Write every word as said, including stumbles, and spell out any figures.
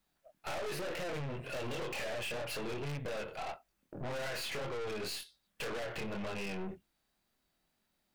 I always like having a little cash, absolutely, but uh, where I struggle is directing the money and